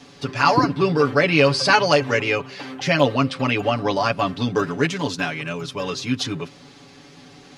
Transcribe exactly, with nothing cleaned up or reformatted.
To Power on Bloomberg Radio, satellite radio, channel one twenty-one. We're live on Bloomberg Originals now, you know, as well as YouTube.